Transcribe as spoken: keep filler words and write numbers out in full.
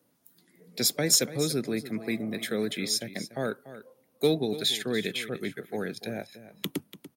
Despite supposedly completing the trilogy's second part, Gogol destroyed it shortly before his death.